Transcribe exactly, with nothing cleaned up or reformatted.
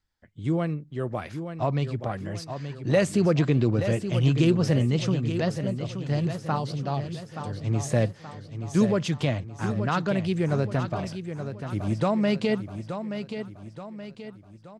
You and your wife. You and I'll make you partners. I'll make you Let's see what you can do with it. And he gave us an initial investment of ten thousand dollars. And he said, do what you can. I'm not going to give you another ten thousand dollars. If you don't make it, if you don't make it, if you don't make it, if you don't